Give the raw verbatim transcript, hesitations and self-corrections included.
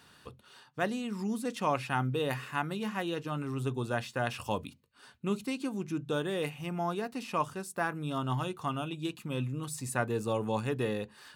ولی روز چهارشنبه همه هیجان روز گذشتهش خوابید. نکته‌ای که وجود داره حمایت شاخص در میانه‌های کانال یک میلیون و سیصد هزار واحده